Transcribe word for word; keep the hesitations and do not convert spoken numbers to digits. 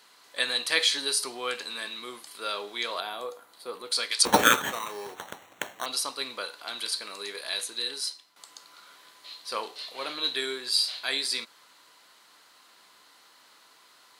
and then texture this to wood, and then move the wheel out so it looks like it's on the, onto something, but I'm just going to leave it as it is. So what I'm going to do is I use the